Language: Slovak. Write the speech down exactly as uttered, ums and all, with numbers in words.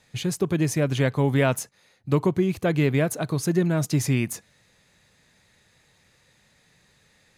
šesťstopäťdesiat žiakov viac. Dokopy ich tak je viac ako sedemnásť tisíc.